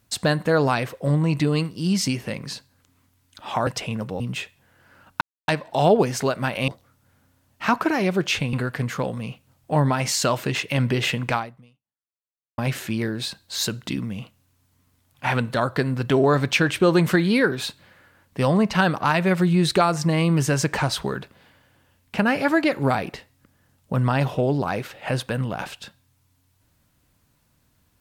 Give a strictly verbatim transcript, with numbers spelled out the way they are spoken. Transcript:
spent their life only doing easy things, hard attainable change. I've always let my anger. How could I ever change or control me, or my selfish ambition guide me? My fears subdue me. I haven't darkened the door of a church building for years. The only time I've ever used God's name is as a cuss word. Can I ever get right when my whole life has been left?